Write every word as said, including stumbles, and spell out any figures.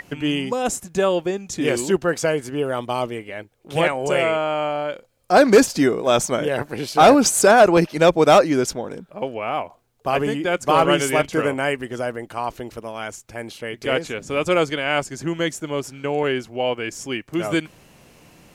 be, must delve into. Yeah, super excited to be around Bobby again. Can't what, wait. Uh, I missed you last night. Yeah, for sure. I was sad waking up without you this morning. Oh, wow. Bobby, I think that's Bobby right slept through the night because I've been coughing for the last ten straight days. Gotcha. So that's what I was going to ask is who makes the most noise while they sleep? Who's no. the